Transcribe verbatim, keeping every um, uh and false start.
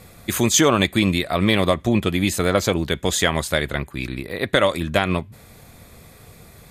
funzionano e quindi almeno dal punto di vista della salute possiamo stare tranquilli. E però il danno